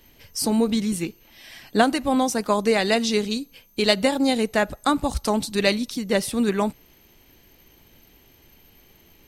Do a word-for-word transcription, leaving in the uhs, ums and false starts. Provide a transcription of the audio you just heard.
sont mobilisés. L'indépendance accordée à l'Algérie est la dernière étape importante de la liquidation de l'empire.